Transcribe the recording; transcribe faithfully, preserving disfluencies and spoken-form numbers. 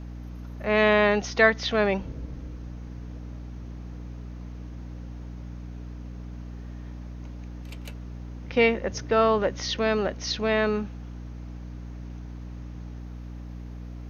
and start swimming. Okay, let's go. Let's swim. Let's swim.